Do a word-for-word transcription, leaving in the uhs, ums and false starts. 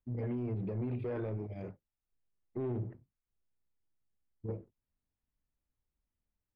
جميل جميل فعلا. امم